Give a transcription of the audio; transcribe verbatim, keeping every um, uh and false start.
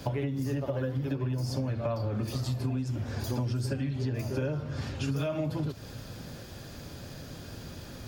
organisé par la ville de Briançon et par l'Office du tourisme, dont je salue le directeur. Je voudrais à mon tour